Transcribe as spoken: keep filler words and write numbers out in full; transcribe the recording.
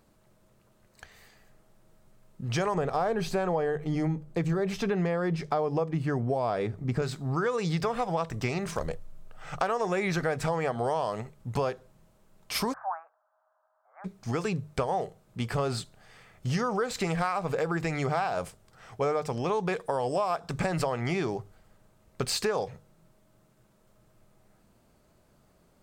Gentlemen, I understand why you're, you, if you're interested in marriage, I would love to hear why, because really, you don't have a lot to gain from it. I know the ladies are going to tell me I'm wrong, but truthfully, you really don't, because you're risking half of everything you have. Whether that's a little bit or a lot depends on you, but still,